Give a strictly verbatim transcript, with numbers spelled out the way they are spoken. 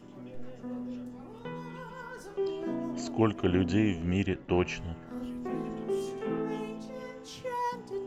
сколько людей в мире точно